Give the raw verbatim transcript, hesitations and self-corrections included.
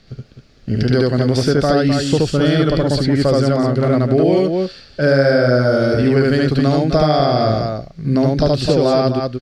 Entendeu? Quando você está aí sofrendo para conseguir fazer uma grana boa é, e o evento não está não tá do seu lado.